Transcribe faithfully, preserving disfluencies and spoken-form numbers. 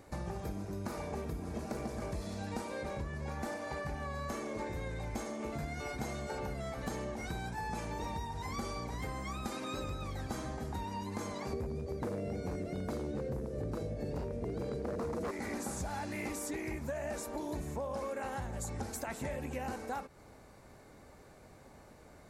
Αλυσίδες που φοράς στα χέρια τα